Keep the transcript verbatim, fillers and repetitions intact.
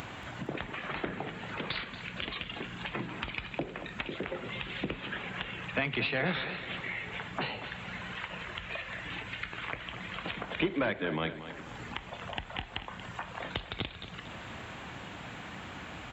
Thank you, Sheriff. Keep back there, Mike.